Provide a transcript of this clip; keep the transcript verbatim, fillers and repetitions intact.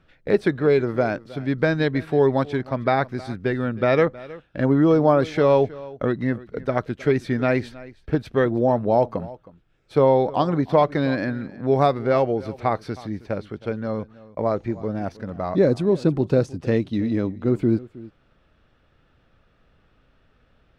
It's a great event. So if you've been there before, we want you to come back. This is bigger and better. And we really want to show or give Doctor Tracy a nice Pittsburgh warm welcome. So I'm going to be talking, and we'll have available as a toxicity test, which I know a lot of people have been asking about. Yeah, it's a real simple test to take. You, you know, go through